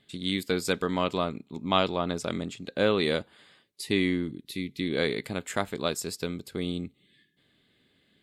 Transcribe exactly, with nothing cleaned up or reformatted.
to use those zebra mild line mild liners I mentioned earlier to to do a, a kind of traffic light system between